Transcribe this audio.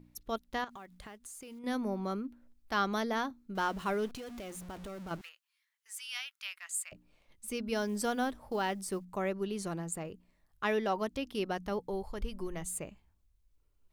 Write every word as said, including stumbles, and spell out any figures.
তেজপট্টা অৰ্থাৎ cinnamomum tamala বা ভাৰতীয় তেজপাতৰ বাবে জিআই টেগ আছে যি ব্যঞ্জনত সোৱাদ যোগ কৰে বুলি জনা যায় আৰু লগতে কেইবাটাও ঔষধি গুণ আছে।